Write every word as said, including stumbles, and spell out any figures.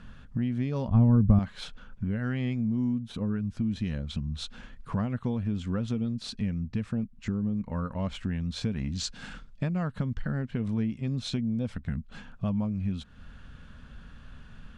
Reveal Auerbach's varying moods or enthusiasms. Chronicle his residence in different German or Austrian cities, and are comparatively insignificant among his